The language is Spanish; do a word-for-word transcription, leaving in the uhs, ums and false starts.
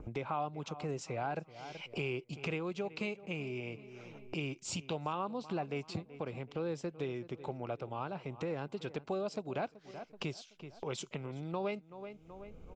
dejaba mucho que desear eh, y creo yo que eh, eh, si tomábamos la leche, por ejemplo, de, ese, de, de como la tomaba la gente de antes, yo te puedo asegurar que es, pues, en un noventa